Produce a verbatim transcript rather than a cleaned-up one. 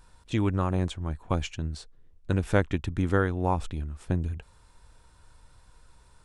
She would not answer my questions, and affected to be very lofty and offended.